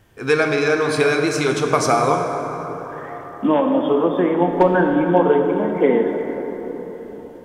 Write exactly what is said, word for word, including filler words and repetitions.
¿De la medida anunciada el dieciocho pasado? No, nosotros seguimos con el mismo régimen que es.